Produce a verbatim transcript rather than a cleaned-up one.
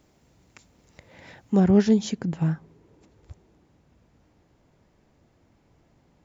мороженщик два